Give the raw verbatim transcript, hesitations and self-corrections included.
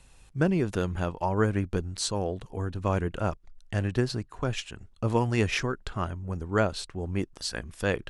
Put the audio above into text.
Many of them have already been sold or divided up, and it is a question of only a short time when the rest will meet the same fate.